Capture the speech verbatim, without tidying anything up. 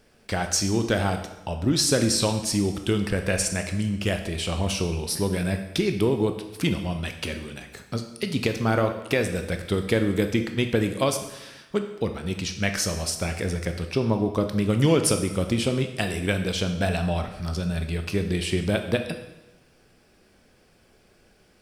Káció, tehát a brüsszeli szankciók tönkretesznek minket és a hasonló szlogenek két dolgot finoman megkerülnek. Az egyiket már a kezdetektől kerülgetik, mégpedig azt, hogy Orbánék is megszavazták ezeket a csomagokat, még a nyolcadikat is, ami elég rendesen belemar az energia kérdésébe, de